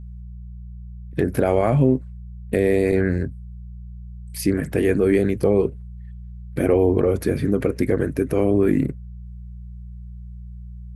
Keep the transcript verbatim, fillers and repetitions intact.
El trabajo, eh, sí me está yendo bien y todo, pero bro, estoy haciendo prácticamente todo y